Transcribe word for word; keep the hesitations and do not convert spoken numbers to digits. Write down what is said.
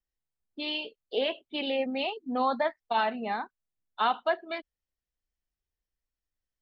कि एक किले में नौ दस पारियां आपस में